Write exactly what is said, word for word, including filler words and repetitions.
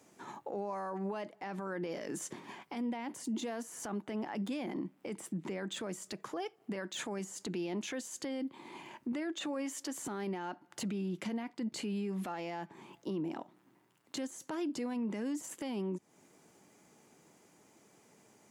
or whatever it is. And that's just something, again, it's their choice to click, their choice to be interested, their choice to sign up to be connected to you via email. Just by doing those things,